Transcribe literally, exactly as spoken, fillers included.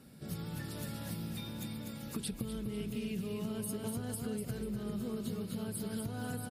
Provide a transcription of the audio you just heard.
कुछ पाने की हो आस पास, कोई अरमा हो जो खास खास।